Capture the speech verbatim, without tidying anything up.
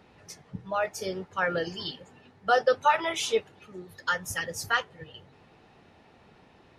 Martin Parma leave, but the partnership proved unsatisfactory.